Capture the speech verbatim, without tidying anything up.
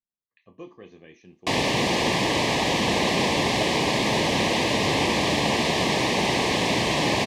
A book reservation for...